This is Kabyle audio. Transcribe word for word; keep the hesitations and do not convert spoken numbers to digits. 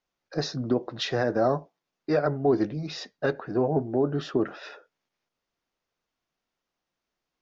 Asenduq n ccahada, iɛmuden-is akked uɣummu n usuref.